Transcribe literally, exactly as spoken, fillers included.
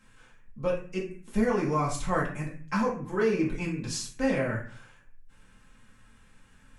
But it fairly lost heart, and out-grabe in despair.